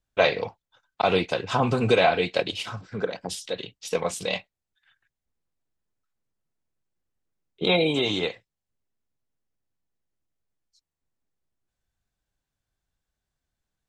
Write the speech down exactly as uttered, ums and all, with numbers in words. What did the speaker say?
らいを歩いたり、半分ぐらい歩いたり、半分ぐらい走ったりしてますね。いえいえいえ。